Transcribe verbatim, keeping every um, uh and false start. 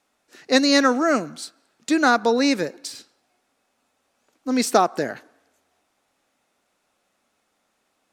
in the inner rooms. Do not believe it. Let me stop there.